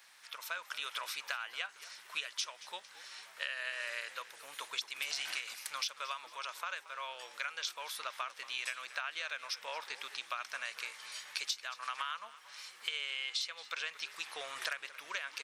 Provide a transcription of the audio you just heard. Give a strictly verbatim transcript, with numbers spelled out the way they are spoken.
Il trofeo Clio Trophy Italia qui al Ciocco, eh, dopo appunto questi mesi che non sapevamo cosa fare, però grande sforzo da parte di Renault Italia, Renault Sport e tutti i partner che, che ci danno una mano, e siamo presenti qui con tre vetture, anche